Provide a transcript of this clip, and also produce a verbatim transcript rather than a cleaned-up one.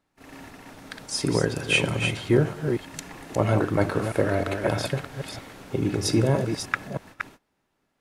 Let's see, where is that shown? Right here. one hundred microfarad capacitor. Maybe you can see that.